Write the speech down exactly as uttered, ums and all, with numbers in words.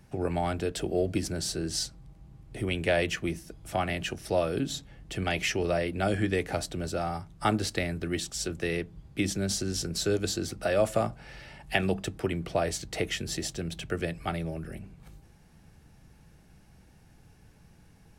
A reminder to all businesses who engage with financial flows to make sure they know who their customers are, understand the risks of their businesses and services that they offer, and look to put in place detection systems to prevent money laundering.